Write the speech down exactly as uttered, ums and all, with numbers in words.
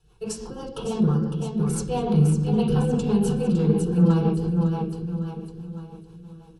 Exquisite candle, candle, expanding, and becoming transfigured in the light, in the light, in the light.